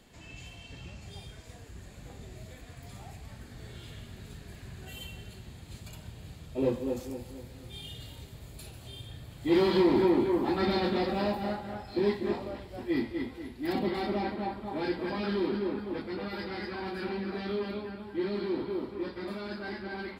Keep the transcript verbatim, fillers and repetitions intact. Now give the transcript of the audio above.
ఈరోజు అన్నదాన జాతర శ్రీ జ్ఞాపకార్థ వారి కుమారులు కన్నదాన కార్యక్రమాన్ని నిర్వహించారు. ఈరోజు కన్నదాన కార్యక్రమానికి